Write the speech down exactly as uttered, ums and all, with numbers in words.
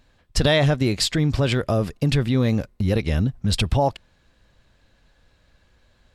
Today, I have the extreme pleasure of interviewing, yet again, Mister Paul